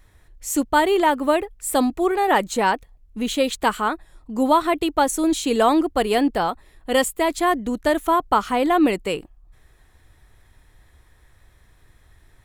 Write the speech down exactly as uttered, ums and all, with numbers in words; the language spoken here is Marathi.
सुपारी लागवड संपूर्ण राज्यात, विशेषतः गुवाहाटीपासून शिलाँगपर्यंत रस्त्याच्या दुतर्फा पाहायला मिळते.